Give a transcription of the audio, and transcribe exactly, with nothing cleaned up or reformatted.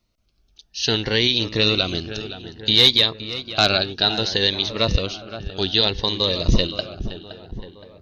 Sonreí incrédulamente, y ella, arrancándose de mis brazos, huyó al fondo de la celda.